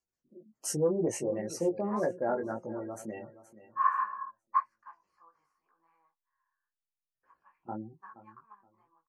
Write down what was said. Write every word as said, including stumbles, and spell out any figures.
強みですよね。そういったものがやっぱりあるなと思いますね。あの